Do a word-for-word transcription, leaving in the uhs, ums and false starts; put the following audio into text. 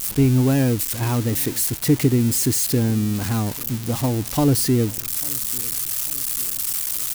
being aware of how they fix the ticketing system, how the whole policy of